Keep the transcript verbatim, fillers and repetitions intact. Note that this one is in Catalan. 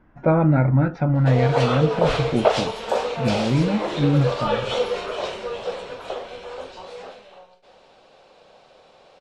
Estaven armats amb una llarga llança de sepulcre, javelina i una espada.